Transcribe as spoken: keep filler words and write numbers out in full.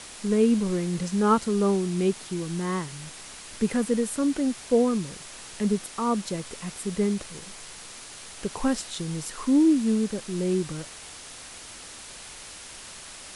Laboring does not alone make you a man, because it is something formal and its object accidental. The question is who you that labor